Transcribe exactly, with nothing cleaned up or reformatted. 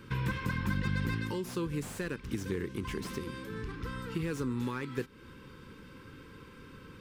Also, his setup is very interesting. He has a mic that